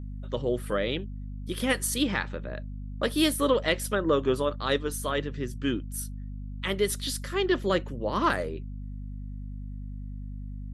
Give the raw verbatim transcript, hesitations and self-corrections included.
the whole frame, you can't see half of it. Like, he has little X-Men logos on either side of his boots. And it's just kind of like, why?